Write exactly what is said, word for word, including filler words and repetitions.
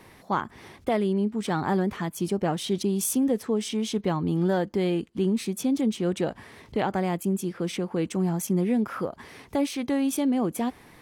代理移民部长艾伦塔奇就表示，这一新的措施是表明了对临时签证持有者对澳大利亚经济和社会重要性的认可，但是对于一些没有家